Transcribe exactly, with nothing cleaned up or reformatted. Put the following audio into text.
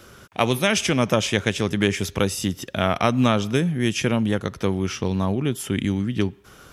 А вот знаешь что, Наташа, я хотел тебя еще спросить. Однажды вечером я как-то вышел на улицу и увидел